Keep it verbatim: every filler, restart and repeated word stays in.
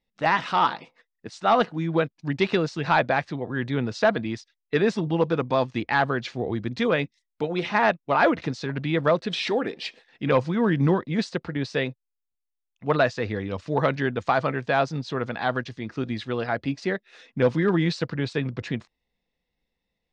that high. It's not like we went ridiculously high back to what we were doing in the seventies. It is a little bit above the average for what we've been doing, but we had what I would consider to be a relative shortage. You know, if we were used to producing, what did I say here? You know, four hundred to five hundred thousand, sort of an average if you include these really high peaks here. You know, if we were used to producing between